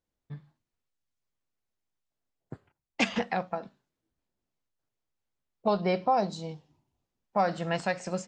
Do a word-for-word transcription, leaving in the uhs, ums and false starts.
É o pa- Poder pode? Pode, mas só que se você